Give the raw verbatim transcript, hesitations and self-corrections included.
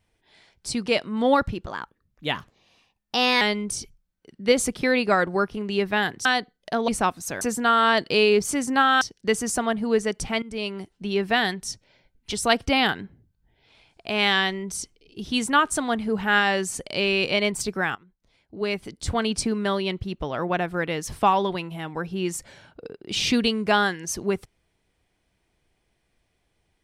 to get more people out. Yeah. And this security guard working the event, not a police officer. This is not a, this is not, this is someone who is attending the event, just like Dan. And he's not someone who has a an Instagram with twenty-two million people or whatever it is following him, where he's shooting guns with